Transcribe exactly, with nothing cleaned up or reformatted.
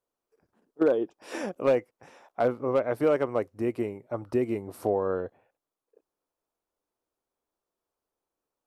Right. Like I I feel like I'm like digging I'm digging for